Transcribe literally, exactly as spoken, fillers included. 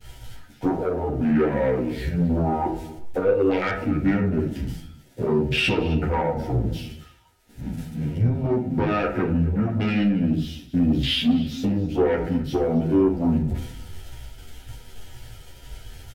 the uh, all academic uh, Southern Conference. You look back, I mean, your name is, is, it seems like it's on every